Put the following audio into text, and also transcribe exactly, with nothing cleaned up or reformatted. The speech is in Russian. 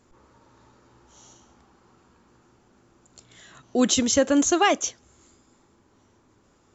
учимся танцевать